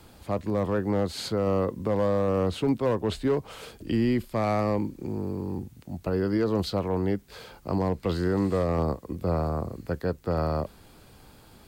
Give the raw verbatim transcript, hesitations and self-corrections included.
fa les regnes de l'assumpte, de la qüestió, i fa um, un parell de dies on s'ha reunit amb el president d'aquest